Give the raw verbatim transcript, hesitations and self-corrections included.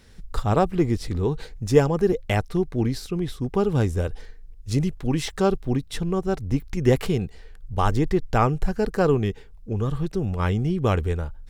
খারাপ লেগেছিল যে আমাদের এত পরিশ্রমী সুপারভাইজার, যিনি পরিষ্কার পরিচ্ছন্নতার দিকটি দেখেন, বাজেটে টান থাকার কারণে ওনার হয়তো মাইনেই বাড়বে না।